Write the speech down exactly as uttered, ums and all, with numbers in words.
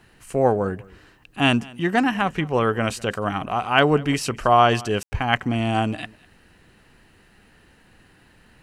forward. And you're going to have people that are going to stick around. I, I would be surprised if Pac-Man